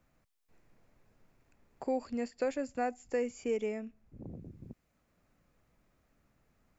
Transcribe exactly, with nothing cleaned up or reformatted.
кухня сто шестнадцатая серия